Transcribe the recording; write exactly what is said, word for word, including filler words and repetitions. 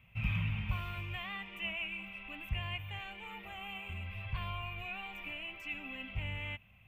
On that day when the sky fell away, our world came to an end.